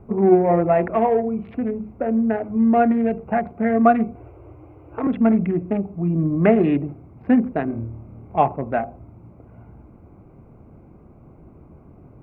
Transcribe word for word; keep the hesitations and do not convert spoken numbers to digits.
who are like, oh, we shouldn't spend that money, that's taxpayer money. How much money do you think we made since then off of that?